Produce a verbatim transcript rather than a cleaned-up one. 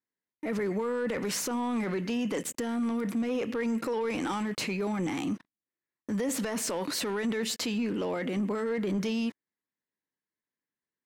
Every word, every song, every deed that's done, Lord, may it bring glory and honor to your name. This vessel surrenders to you, Lord, in word and deed.